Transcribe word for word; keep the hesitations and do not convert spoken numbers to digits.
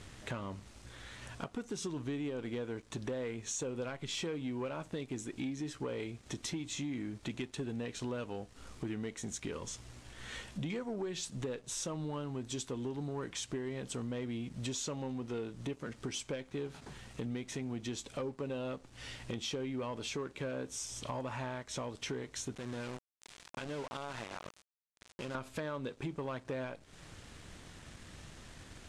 com. I put this little video together today so that I could show you what I think is the easiest way to teach you to get to the next level with your mixing skills. Do you ever wish that someone with just a little more experience, or maybe just someone with a different perspective in mixing, would just open up and show you all the shortcuts, all the hacks, all the tricks that they know? I know I have. And I've found that people like that